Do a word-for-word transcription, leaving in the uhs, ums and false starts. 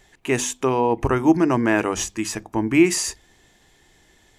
Και στο προηγούμενο μέρος της εκπομπής